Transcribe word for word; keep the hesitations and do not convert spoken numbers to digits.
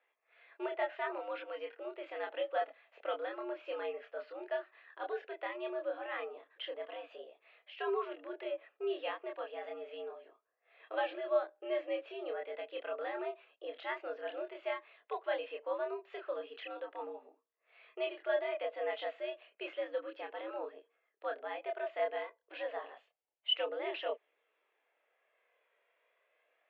Ми так само можемо зіткнутися, наприклад, з проблемами в сімейних стосунках або з питаннями вигорання чи депресії, що можуть бути ніяк не пов'язані з війною. Важливо не знецінювати такі проблеми і вчасно звернутися по кваліфіковану психологічну допомогу. Не відкладайте це на часи після здобуття перемоги. Подбайте про себе вже зараз, щоб легше